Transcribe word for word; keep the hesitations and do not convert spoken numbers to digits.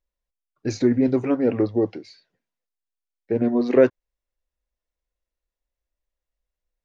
Estoy viendo flamear los botes. Tenemos racha.